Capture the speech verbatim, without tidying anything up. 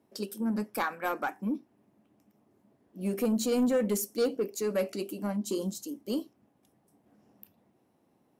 clicking on the camera button. You can change your display picture by clicking on change D P.